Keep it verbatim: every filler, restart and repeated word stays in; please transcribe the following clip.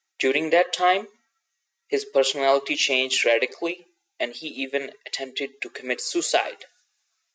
During that time, his personality changed radically, and he even attempted to commit suicide.